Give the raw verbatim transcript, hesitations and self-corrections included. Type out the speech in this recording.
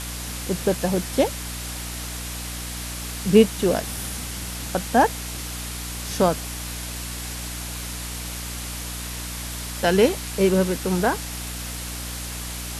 উত্তরটা হচ্ছে ভির্চুয়াস অর্থাৎ সৎ। তাহলে এইভাবে তোমরা